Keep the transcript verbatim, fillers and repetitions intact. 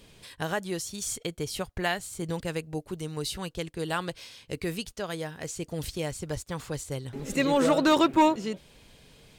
Radio six était sur place. C'est donc avec beaucoup d'émotion et quelques larmes que Victoria s'est confiée à Sébastien Foissel. C'était mon jour de repos. J'ai